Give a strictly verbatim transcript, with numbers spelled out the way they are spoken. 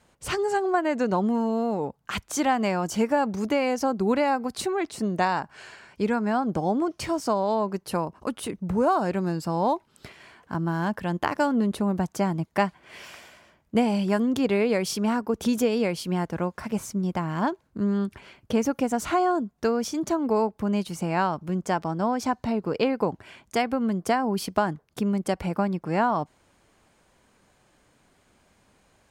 상상만 해도 너무 아찔하네요. 제가 무대에서 노래하고 춤을 춘다. 이러면 너무 튀어서, 그쵸? 어, 저, 뭐야? 이러면서 아마 그런 따가운 눈총을 받지 않을까. 네, 연기를 열심히 하고 디제이 열심히 하도록 하겠습니다. 음, 계속해서 사연 또 신청곡 보내주세요. 문자번호 샵팔구일공, 짧은 문자 오십 원, 긴 문자 백 원이고요.